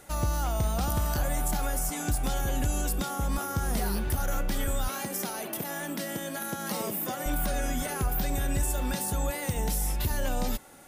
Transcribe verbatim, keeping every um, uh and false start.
Every time I see you smile, I lose my mind. Yeah, caught up in your eyes, I can't deny. I'm falling for you, yeah, I think I need some S O S. Hello.